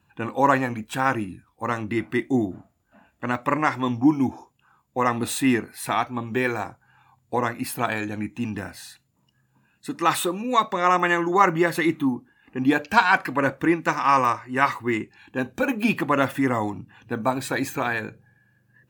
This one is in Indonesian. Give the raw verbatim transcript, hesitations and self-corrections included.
dan orang yang dicari, orang D P O, karena pernah membunuh orang Mesir saat membela orang Israel yang ditindas. Setelah semua pengalaman yang luar biasa itu, dan dia taat kepada perintah Allah, Yahweh, dan pergi kepada Firaun dan bangsa Israel,